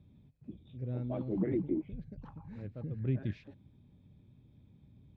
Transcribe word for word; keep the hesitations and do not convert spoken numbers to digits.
Grande. Ho fatto British. Hai fatto British.